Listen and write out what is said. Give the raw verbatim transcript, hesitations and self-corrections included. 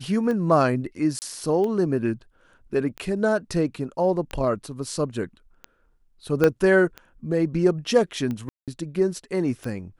human mind is so limited that it cannot take in all the parts of a subject, so that there may be objections raised against anything